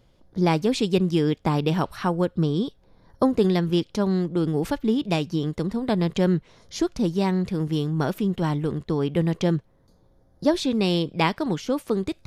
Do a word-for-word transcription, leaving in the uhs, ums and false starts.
Là giáo sư danh dự tại Đại học Howard, Mỹ, ông từng làm việc trong đội ngũ pháp lý đại diện Tổng thống Donald Trump suốt thời gian Thượng viện mở phiên tòa luận tội Donald Trump. Giáo sư này đã có một số phân tích